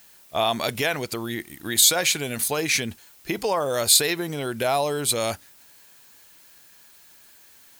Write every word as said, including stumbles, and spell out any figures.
Um, again, with the re- recession and inflation, people are uh, saving their dollars. Uh,